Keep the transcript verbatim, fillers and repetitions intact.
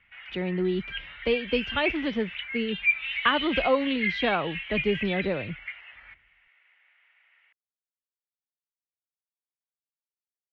during the week. They they titled it as the adult-only show that Disney are doing.